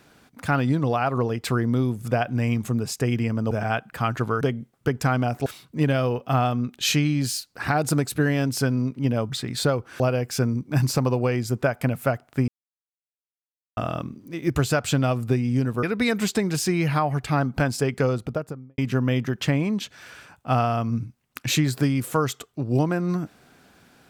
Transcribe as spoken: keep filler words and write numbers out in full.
kind of unilaterally to remove that name from the stadium and the, that controversy. Big, big time athlete. You know, um, she's had some experience in, you know, see, so athletics and, and some of the ways that that can affect the um, perception of the university. It'll be interesting to see how her time at Penn State goes, but that's a major, major change. Um, she's the first woman